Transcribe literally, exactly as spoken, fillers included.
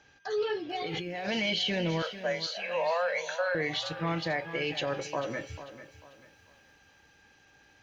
If you have an issue in the workplace, you are encouraged to contact the H R department.